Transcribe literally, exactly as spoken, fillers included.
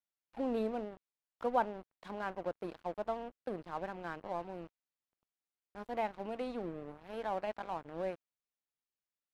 พรุ่งนี้มันก็วันทำงานปกติเขาก็ต้องตื่นเช้าไปทำงานเพราะว่ามึงนักแสดงเขาไม่ได้อยู่ให้เราได้ตลอดนะเว้ย